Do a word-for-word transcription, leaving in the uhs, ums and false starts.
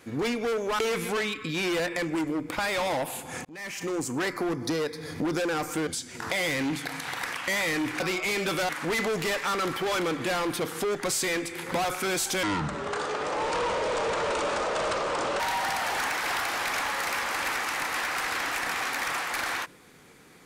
We will run every year and we will pay off National's record debt within our first and and at the end of it we will get unemployment down to four percent by first term.